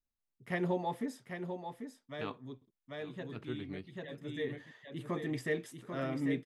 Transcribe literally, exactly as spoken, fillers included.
Kein Homeoffice, kein Homeoffice, weil, ja. wo, weil, ja, ich hatte natürlich die nicht. Ich, hatte die, ich konnte mich selbst, ich konnte mich äh, mit